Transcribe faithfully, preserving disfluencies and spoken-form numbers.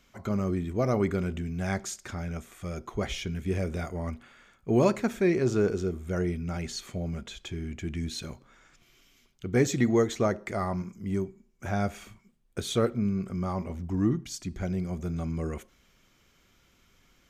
gonna be, what are we gonna do next kind of uh, question, if you have that one. A well cafe is a is a very nice format to to do so. It basically works like um, you have a certain amount of groups depending on the number of